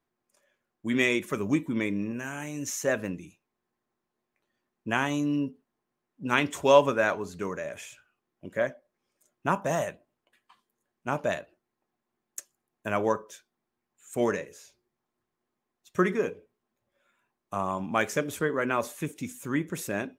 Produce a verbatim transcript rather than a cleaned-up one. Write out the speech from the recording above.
We made, for the week, we made nine seventy. nine, nine twelve of that was DoorDash. Okay? Not bad. Not bad. And I worked four days. It's pretty good. Um, my acceptance rate right now is fifty-three percent.